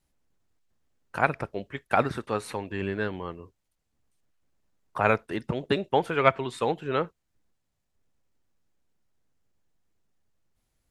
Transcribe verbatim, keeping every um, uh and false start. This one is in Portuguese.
Cara, tá complicada a situação dele, né, mano? O cara, ele tá um tempão sem jogar pelo Santos, né?